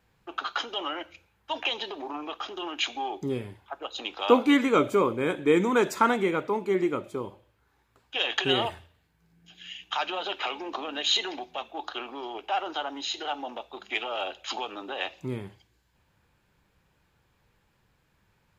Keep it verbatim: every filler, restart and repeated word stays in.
그 큰 돈을 똥 깬지도 모르는 거 큰 돈을 주고 예. 가져왔으니까. 똥 깰 리가 없죠. 내, 내 눈에 차는 개가 똥 깰 리가 없죠. 예, 그래서 예. 가져와서 결국 그걸 내 씨를 못 받고 그리고 다른 사람이 씨를 한번 받고 걔가 죽었는데 예.